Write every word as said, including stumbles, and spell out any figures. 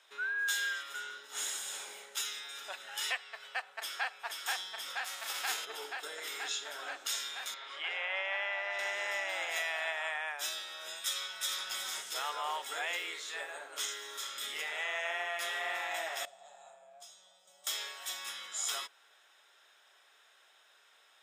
Yeah, some ovations. Yeah, some.